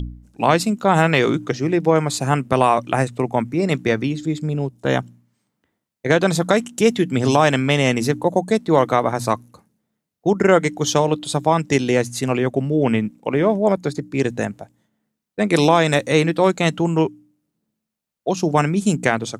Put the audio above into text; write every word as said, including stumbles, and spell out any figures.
laisinkaan. Hän ei ole ykkösylivoimassa. Hän pelaa lähestulkoon pienimpiä viisi viisi minuutteja. Ja käytännössä kaikki ketjut, mihin Laine menee, niin se koko ketju alkaa vähän sakkaa. Kudröökin, kun se on ollut tuossa Fantilli ja sitten siinä oli joku muu, niin oli jo huomattavasti piirteempää. Jotenkin Laine ei nyt oikein tunnu osuvan mihinkään tuossa